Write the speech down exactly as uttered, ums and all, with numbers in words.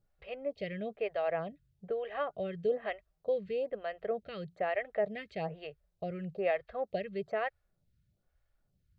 भिन्न चरणों के दौरान दूल्हा और दुल्हन को वेद मंत्रों का उच्चारण करना चाहिए और उनके अर्थों पर विचार